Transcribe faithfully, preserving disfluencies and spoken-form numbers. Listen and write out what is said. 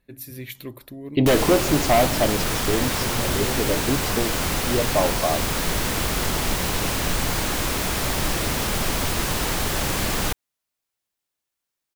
Jetzt sie sich Strukturen. In der kurzen Zeit seines Bestehens erlebte der Gutshof vier Bauphasen.